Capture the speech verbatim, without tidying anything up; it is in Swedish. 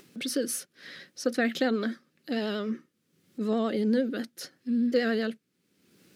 Precis. Så att verkligen eh, vara i nuet. Mm. Det har hjälpt